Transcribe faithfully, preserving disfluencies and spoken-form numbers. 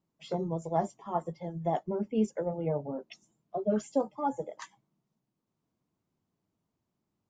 was less positive than Murphy's earlier works, although still positive.